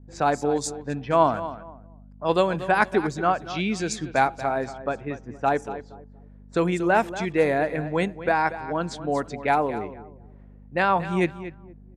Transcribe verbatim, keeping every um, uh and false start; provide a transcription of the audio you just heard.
disciples than John, although in fact it was not Jesus who baptized, but his disciples. So he left Judea and went back once more to Galilee. Now he had